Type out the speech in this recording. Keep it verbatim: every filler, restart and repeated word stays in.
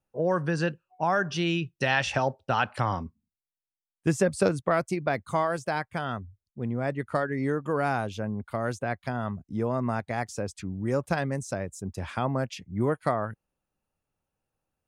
or visit r g dash help dot com. This episode is brought to you by Cars dot com. When you add your car to your garage on Cars dot com, you'll unlock access to real-time insights into how much your car